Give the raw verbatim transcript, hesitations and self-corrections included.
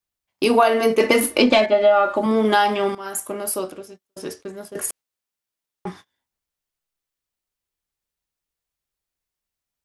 Igualmente, pues ella ya lleva como un año más con nosotros, entonces pues no sé.